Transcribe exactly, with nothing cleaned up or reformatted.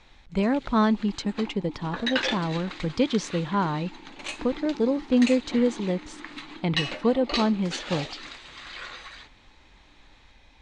Thereupon he took her to the top of a tower prodigiously high, put her little finger to his lips, and her foot upon his foot.